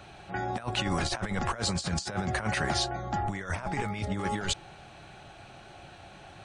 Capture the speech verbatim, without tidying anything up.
L Q is having a presence in seven countries. We are happy to meet you at yours.